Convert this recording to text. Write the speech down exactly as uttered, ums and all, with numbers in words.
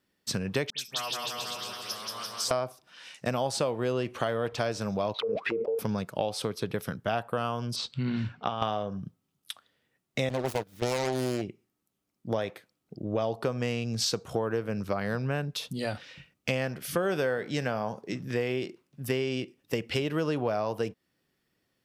and addiction stuff, and also really prioritize and welcome people from like all sorts of different backgrounds. Hmm. Um, and it was a very like welcoming, supportive environment. Yeah. And further, you know, they they they paid really well. They